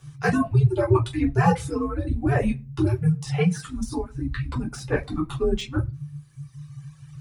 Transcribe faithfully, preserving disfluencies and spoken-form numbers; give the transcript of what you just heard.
I don't mean that I want to be a bad fellow in any way, but I've no taste for the sort of thing people expect of a clergyman.